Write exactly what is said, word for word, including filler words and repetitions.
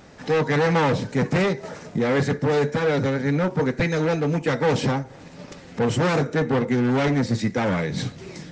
Todos queremos que esté, y a veces puede estar, a veces no, porque está inaugurando mucha cosa, por suerte, porque Uruguay necesitaba eso.